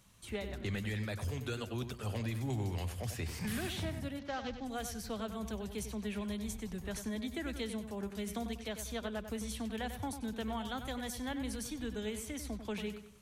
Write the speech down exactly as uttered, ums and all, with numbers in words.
Emmanuel Macron donne rendez-vous en français. Le chef de l'État répondra ce soir à vingt heures aux questions des journalistes et de personnalités. L'occasion pour le président d'éclaircir la position de la France, notamment à l'international, mais aussi de dresser son projet